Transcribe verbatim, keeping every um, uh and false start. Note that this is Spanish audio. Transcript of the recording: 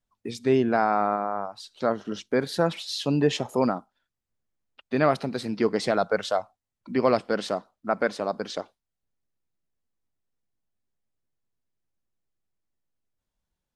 Es de las... Claro, los persas son de esa zona. Tiene bastante sentido que sea la persa. Digo las persa, la persa, la persa.